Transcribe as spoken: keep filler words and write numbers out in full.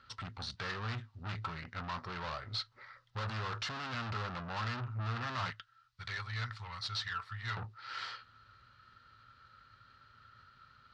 people's daily, weekly, and monthly lives. Whether you are tuning in during the morning, noon, or night, the Daily Influence is here for you.